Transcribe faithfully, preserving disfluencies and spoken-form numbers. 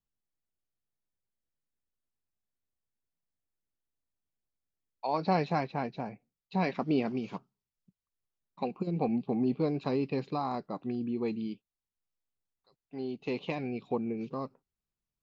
อ๋อใช่ใช่ใช่ใช่ใช่ครับมีครับมีครับของเพื่อนผมผมมีเพื่อนใช้เทสลากับมี บี วาย ดี มีเทแคนมีคนหนึ่งก็